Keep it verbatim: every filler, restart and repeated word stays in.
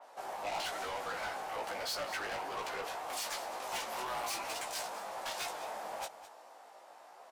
I'll turn it over and open this up to have a little bit of room.